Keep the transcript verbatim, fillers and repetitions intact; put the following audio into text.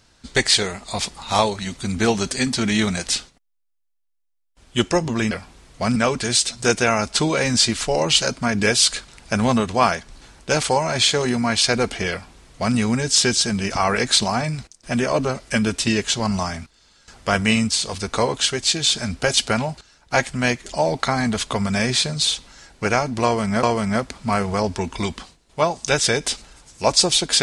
picture of how you can build it into the unit. You probably one noticed that there are two A N C fours at my desk and wondered why. Therefore I show you my setup here. One unit sits in the R X line and the other in the T X one line. By means of the coax switches and patch panel I can make all kind of combinations without blowing up, blowing up my Wellbrook loop. Well, that's it. Lots of success.